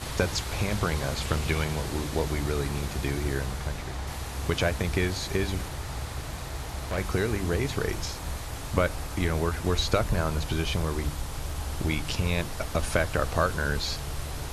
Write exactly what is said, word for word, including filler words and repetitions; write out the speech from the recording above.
that's hampering us from doing what we, what we really need to do here in the country, which I think is is quite clearly raise rates. But you know, we're we're stuck now in this position where we we can't affect our partners